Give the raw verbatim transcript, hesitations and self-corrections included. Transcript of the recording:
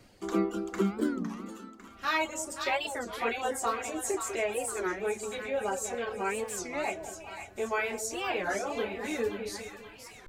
Hi, this is Jenny from twenty-one Songs in six days, and I'm going to give you a lesson on Y M C A. In Y M C A, I only use